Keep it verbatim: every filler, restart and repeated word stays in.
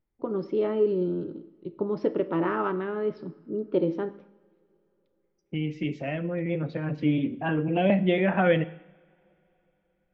conocía el, el cómo se preparaba, nada de eso. Interesante. Y sí, sabe muy bien, o sea, si alguna vez llegas a Venezuela,